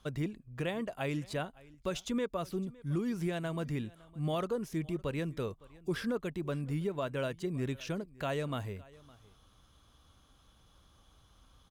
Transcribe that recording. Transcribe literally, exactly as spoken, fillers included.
मधील grand आइलच्या पश्चिमेपासून लुईझियानामधील Morgan सिटीपर्यंत उष्णकटिबंधीय वादळाचे निरीक्षण कायम आहे.